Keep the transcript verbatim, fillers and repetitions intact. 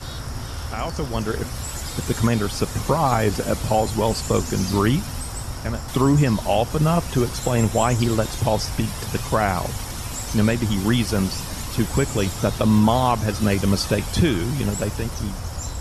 I also wonder if, if the commander's surprised at Paul's well-spoken Greek and it threw him off enough to explain why he lets Paul speak to the crowd. You know, maybe he reasons too quickly that the mob has made a mistake too. You know, they think he